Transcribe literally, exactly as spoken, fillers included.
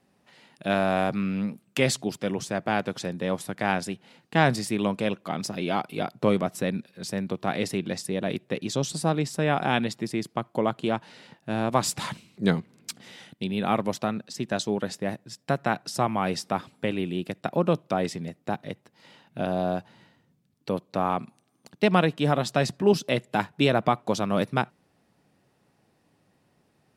öö, keskustelussa ja päätöksenteossa käänsi, käänsi silloin kelkkansa ja, ja toivat sen, sen tota esille siellä itse isossa salissa ja äänesti siis pakkolakia öö, vastaan. Joo. Niin, niin arvostan sitä suuresti ja tätä samaista peliliikettä odottaisin, että et, öö, tota, demaritkin harrastaisi plus, että vielä pakko sanoa, että mä